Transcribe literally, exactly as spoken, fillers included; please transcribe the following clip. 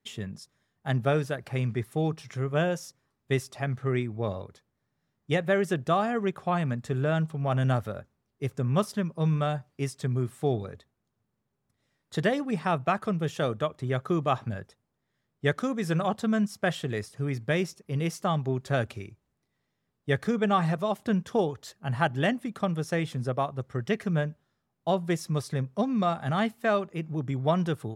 and those that came before to traverse this temporary world. Yet there is a dire requirement to learn from one another if the Muslim Ummah is to move forward. Today we have back on the show Doctor Yaqub Ahmed. Yaqub is an Ottoman specialist who is based in Istanbul, Turkey. Yaqub and I have often talked and had lengthy conversations about the predicament of this Muslim Ummah, and I felt it would be wonderful